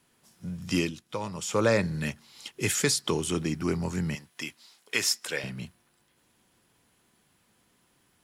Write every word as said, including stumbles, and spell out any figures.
del tono solenne e festoso dei due movimenti estremi.